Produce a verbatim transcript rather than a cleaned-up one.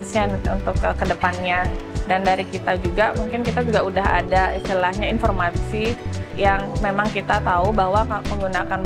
untuk uh, kedepannya. Dan dari kita juga, mungkin kita juga udah ada istilahnya informasi yang memang kita tahu bahwa menggunakan